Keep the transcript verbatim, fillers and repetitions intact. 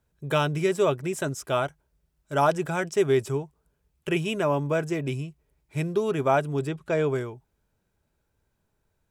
गांधीअ जो अग्नि संस्कार राॼघाट जे वेझो टीह नवंबर जे ॾींहुं हिंदू रिवाज मूजिबि कयो वियो।